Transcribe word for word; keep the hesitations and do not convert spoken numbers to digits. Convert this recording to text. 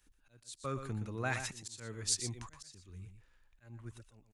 had spoken the Latin service impressively and with